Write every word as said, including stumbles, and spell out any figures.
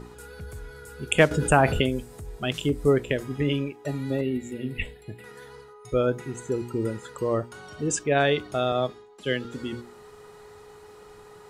He kept attacking. My keeper kept being amazing. But he still couldn't score. This guy uh, turned to be